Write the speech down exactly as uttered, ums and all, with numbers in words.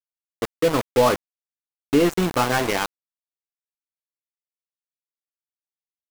você não pode desembaralhar